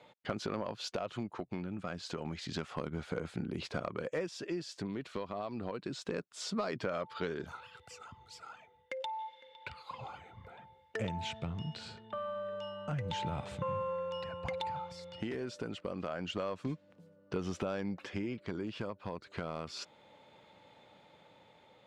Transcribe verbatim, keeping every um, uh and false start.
kannst du nochmal aufs Datum gucken, dann weißt du, warum ich diese Folge veröffentlicht habe. Es ist Mittwochabend, heute ist der zweite April. Achtsam sein, träumen, entspannt einschlafen, der Podcast. Hier ist Entspannt Einschlafen. Das ist ein täglicher Podcast